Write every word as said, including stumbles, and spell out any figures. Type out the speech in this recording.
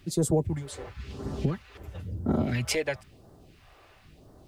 Yes, what would you say? What? Uh, I'd say that